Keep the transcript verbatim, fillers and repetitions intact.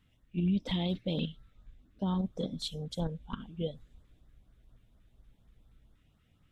于台北高等行政法院